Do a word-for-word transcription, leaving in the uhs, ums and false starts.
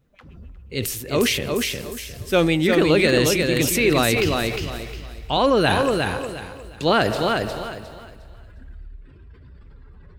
it's ocean. Ocean. So I mean, you so, can I mean, look you at this. You, you can see like, see like all of that. All of that. Blood. Blood. Blood.